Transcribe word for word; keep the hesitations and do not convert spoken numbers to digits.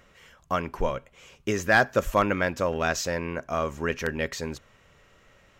unquote. Is that the fundamental lesson of Richard Nixon's?